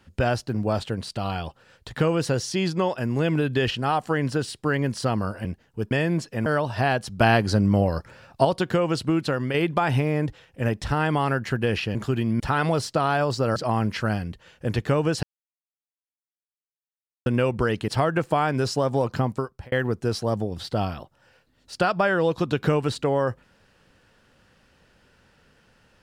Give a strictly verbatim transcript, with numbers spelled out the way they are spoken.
best in Western style. Tecovas has seasonal and limited edition offerings this spring and summer, and with men's and apparel, hats, bags, and more. All Tecovas boots are made by hand in a time-honored tradition, including timeless styles that are on trend. And Tecovas has a no-break. It's hard to find this level of comfort paired with this level of style. Stop by your local Tecovas store